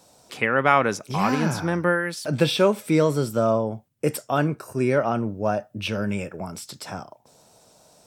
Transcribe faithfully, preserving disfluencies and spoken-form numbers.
care about as yeah. audience members. The show feels as though it's unclear on what journey it wants to tell.